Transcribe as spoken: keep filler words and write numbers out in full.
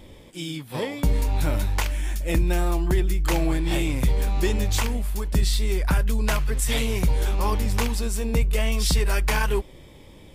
Evil. Hey. Huh. And now I'm really going in. Been the truth with this shit, I do not pretend. All these losers in the game, shit, I gotta